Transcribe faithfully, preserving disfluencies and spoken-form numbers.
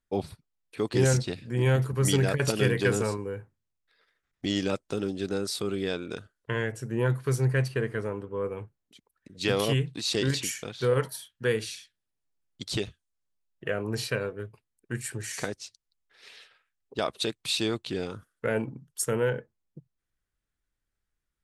Of, çok Dünya, eski. Dünya Kupası'nı kaç Milattan kere önceden kazandı? milattan önceden soru geldi. Evet, Dünya Kupası'nı kaç kere kazandı bu adam? iki, Cevap şey üç, şıklar. dört, beş. iki. Yanlış abi. Üçmüş. Kaç? Yapacak bir şey yok ya. Ben sana